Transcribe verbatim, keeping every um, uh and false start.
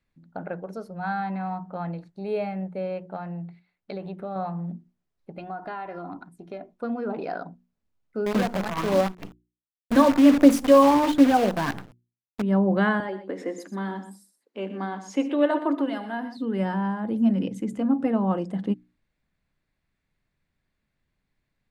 con recursos humanos, con el cliente, con el equipo mm, que tengo a cargo, así que fue muy variado. ¿Tu día cómo estuvo? No, bien, pues yo soy abogada. Soy abogada y pues es más, es más. Sí tuve la oportunidad una vez de estudiar ingeniería de sistemas, pero ahorita estoy